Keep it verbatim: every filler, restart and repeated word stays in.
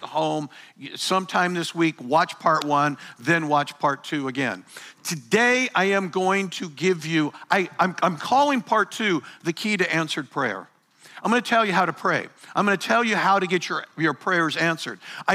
home sometime this week, watch part one, then watch part two again. Today, I am going to give you, I, I'm, I'm calling part two, the key to answered prayer. I'm gonna tell you how to pray. I'm gonna tell you how to get your, your prayers answered. I